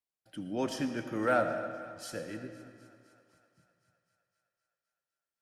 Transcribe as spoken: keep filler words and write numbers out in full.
To watch in the Quran, he said.